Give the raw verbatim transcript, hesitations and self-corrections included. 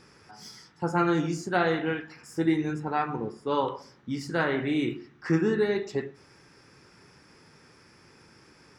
사사는 이스라엘을 다스리는 사람으로서 이스라엘이 그들의 죄